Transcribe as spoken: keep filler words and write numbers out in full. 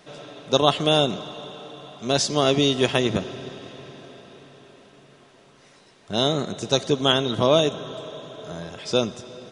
عبد الرحمن، ما اسم أبي جحيفة؟ ها أنت تكتب معنا الفوائد؟ أحسنت.